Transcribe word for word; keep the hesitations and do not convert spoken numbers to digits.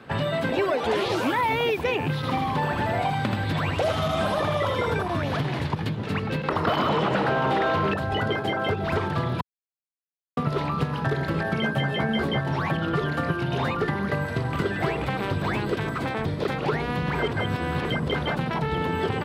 You are doing amazing!